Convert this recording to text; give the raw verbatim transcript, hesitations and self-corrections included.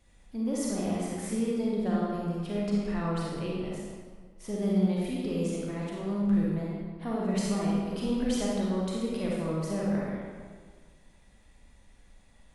In this way, I succeeded in developing the curative powers of Apis, so that in a few days a gradual improvement, however slight, became perceptible to the careful observer.